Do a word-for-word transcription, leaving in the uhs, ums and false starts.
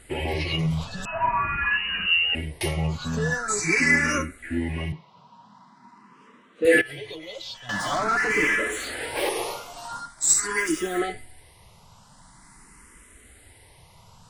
Make a wish, that's all I can do. Alright, human.